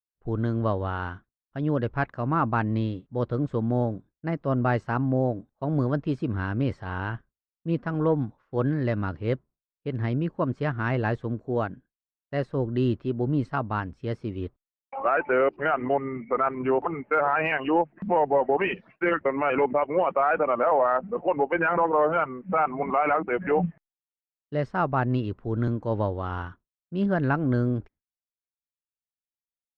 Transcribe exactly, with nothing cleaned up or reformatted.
ผู้หนึ่งว่าว่าพายุได้พัดเข้ามาบ้านนี้บ่ถึงชั่วโมงในตอนบ่ายสามโมงของมื้อวันที่สิบห้าเมษายนมีทั้งลมฝนและหมากเห็บเฮ็ดให้มีความเสียหายหลายสมควรแต่โชคดีที่บ่มีชาวบ้านเสียชีวิตหลายเติบงานมนต์ตอนนั้นอยู่มันเสียหายแห้งอยู่บ่บ่บ่มีเสียต้นไม้ลมทับงัวตายตอนนั้นแล้วว่าแต่คนบ่เป็นหยังดอกเราเฮือนซ่านมนต์หลายหลังเติบอยู่และชาวบ้านนี้อีกผู้นึงก็ว่าว่ามีเฮือนหลังนึง